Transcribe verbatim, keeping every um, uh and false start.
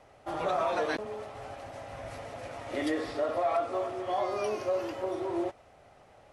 إن استطعتم أن تنفذوا